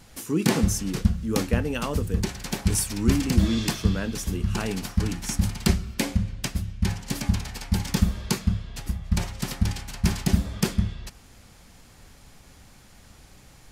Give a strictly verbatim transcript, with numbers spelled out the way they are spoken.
frequency you are getting out of it is really, really tremendously high increased.